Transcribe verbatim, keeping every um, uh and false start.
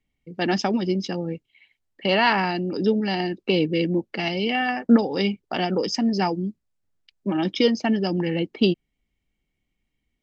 và nó sống ở trên trời. Thế là nội dung là kể về một cái à, đội gọi là đội săn rồng mà nó chuyên săn rồng để lấy thịt.